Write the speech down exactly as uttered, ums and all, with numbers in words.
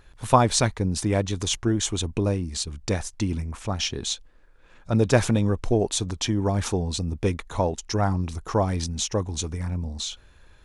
For five seconds the edge of the spruce was a blaze of death-dealing flashes, and the deafening reports of the two rifles and the big Colt drowned the cries and struggles of the animals.